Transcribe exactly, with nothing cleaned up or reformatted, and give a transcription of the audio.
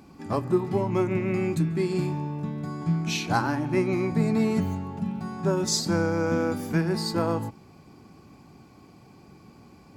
of the woman to be, shining beneath the surface of